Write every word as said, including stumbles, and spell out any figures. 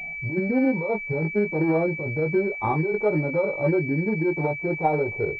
દિલ્હીની બસ ઝડપી પરિવહન પદ્ધતિ આંબેડકર નગર અને દિલ્હી ગેટ વચ્ચે ચાલે છે।